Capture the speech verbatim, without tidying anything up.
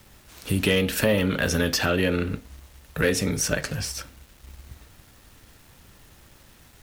He gained fame as an Italian racing cyclist.